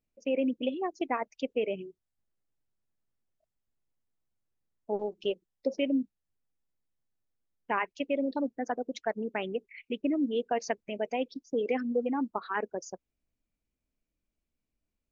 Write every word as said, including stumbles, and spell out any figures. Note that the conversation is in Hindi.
फेरे निकले हैं या फिर रात के फेरे हैं? ओके। तो फिर रात के फेरे में तो हम इतना ज्यादा कुछ कर नहीं पाएंगे, लेकिन हम ये कर सकते हैं, बताए कि फेरे हम लोग है ना बाहर कर सकते